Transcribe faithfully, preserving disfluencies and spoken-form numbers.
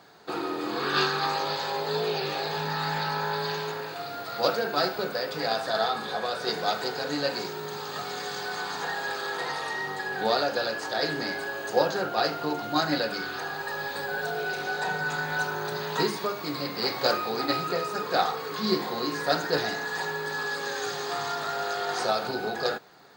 Water bike पर बैठे आसाराम हवा से बातें करने लगे। वो अलग अलग स्टाइल में वाटर बाइक को घुमाने लगे। इस वक्त इन्हें देखकर कोई नहीं कह सकता कि ये कोई संत हैं। साधु होकर